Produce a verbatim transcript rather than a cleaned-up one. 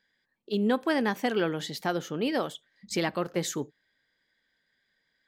Y no pueden hacerlo los Estados Unidos si la Corte Suprema